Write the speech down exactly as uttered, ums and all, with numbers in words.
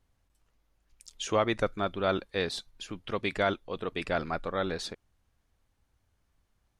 Su hábitat natural es: subtropical o tropical matorrales secos.